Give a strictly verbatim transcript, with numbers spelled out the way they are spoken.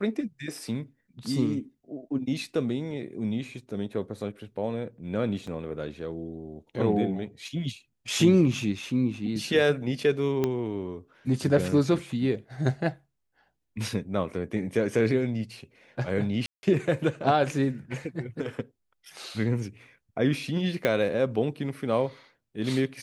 pra entender, sim. Sim. E o, o Nish também, o Nish também, que é o personagem principal, né? Não é Nish, não, na verdade. É o. É Qual é o nome dele o mesmo? Shinji. Shinji. Shinji, Shinji, Nietzsche isso. é, Nietzsche é do. Nietzsche do da Gansos. filosofia. Não, também tem. Esse é o Nietzsche. Aí o Nietzsche é da. Ah, sim. do Gansos. Aí o Shinji, cara, é bom que no final ele meio que